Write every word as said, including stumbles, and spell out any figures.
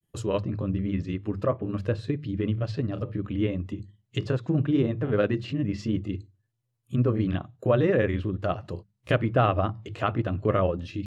su hosting condivisi, purtroppo uno stesso I P veniva assegnato a più clienti e ciascun cliente aveva decine di siti. Indovina qual era il risultato? Capitava, e capita ancora oggi,